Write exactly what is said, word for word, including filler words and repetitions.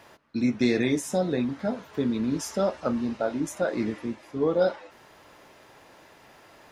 Lideresa lenca, feminista, ambientalista y defensora